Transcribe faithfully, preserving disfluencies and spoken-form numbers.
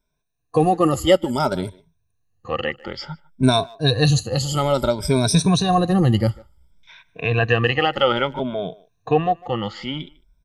¿Cómo conocí a tu madre? Correcto, esa. No, eso es, eso es una mala traducción. ¿Así es como se llama Latinoamérica? En Latinoamérica la tradujeron como ¿Cómo conocí